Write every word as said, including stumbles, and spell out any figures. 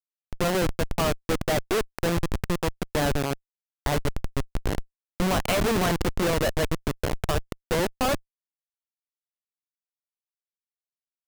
Everyone to feel that